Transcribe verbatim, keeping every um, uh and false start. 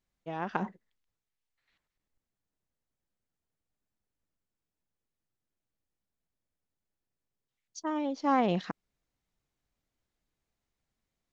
เนี้ยค่ะใช่ใช่ค่ะ